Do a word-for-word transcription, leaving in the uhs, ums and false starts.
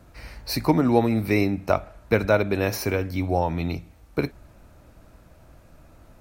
Siccome l'uomo inventa per dare benessere agli uomini,